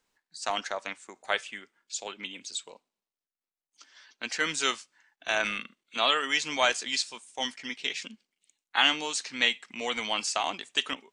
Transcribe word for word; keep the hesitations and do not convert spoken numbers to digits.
sound traveling through quite a few solid mediums as well. In terms of um, another reason why it's a useful form of communication, animals can make more than one sound. If they can